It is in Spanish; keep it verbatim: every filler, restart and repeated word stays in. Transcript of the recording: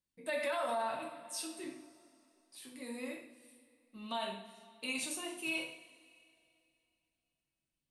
Te acaba. Yo te. Yo quedé mal. Eh, yo sabes que